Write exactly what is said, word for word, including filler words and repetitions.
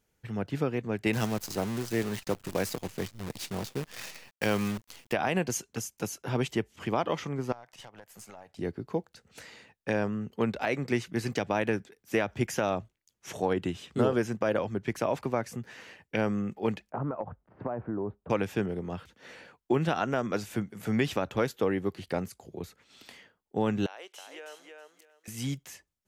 nochmal tiefer reden, weil den haben wir zusammen gesehen und ich glaube, du weißt auch, auf welchen ich hinaus will. Ähm, der eine, das, das, das habe ich dir privat auch schon gesagt, ich habe letztens Lightyear geguckt ähm, und eigentlich, wir sind ja beide sehr Pixar-freudig. Ne? Ja. Wir sind beide auch mit Pixar aufgewachsen ähm, und haben ja auch zweifellos tolle Filme gemacht. Unter anderem, also für, für mich war Toy Story wirklich ganz groß. Und Lightyear sieht